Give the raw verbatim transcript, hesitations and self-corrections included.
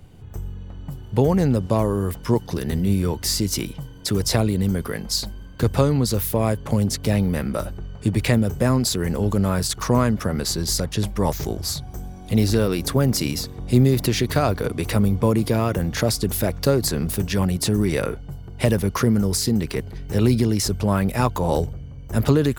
Born in the borough of Brooklyn in New York City to Italian immigrants, Capone was a five-point gang member who became a bouncer in organised crime premises such as brothels. In his early twenties, he moved to Chicago, becoming bodyguard and trusted factotum for Johnny Torrio, head of a criminal syndicate illegally supplying alcohol and political